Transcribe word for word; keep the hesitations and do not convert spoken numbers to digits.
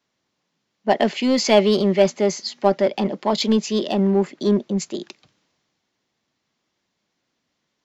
but A few savvy investors spotted an opportunity and moved in instead